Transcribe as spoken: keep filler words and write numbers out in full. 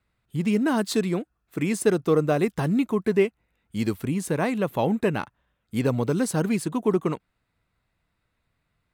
இது என்ன ஆச்சரியம்! ஃப்ரீசர தொறந்தாலே தண்ணி கொட்டுதே! இது ஃப்ரீசரா இல்ல ஃபவுண்டனா? இத மொதல்ல சர்வீஸுக்கு கொடுக்கணும்.